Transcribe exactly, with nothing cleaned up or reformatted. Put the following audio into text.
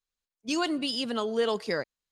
You wouldn't be even a little curious.